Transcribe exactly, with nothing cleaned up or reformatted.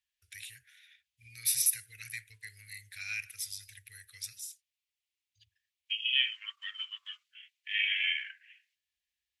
estrategia. No sé si te acuerdas de Pokémon en cartas o ese tipo de cosas. Sí, me acuerdo, me acuerdo. Eh,